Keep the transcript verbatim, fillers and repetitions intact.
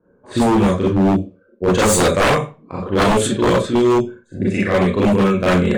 sú na trhu počas leta aktuálnu situáciu s bicyklami, komponentami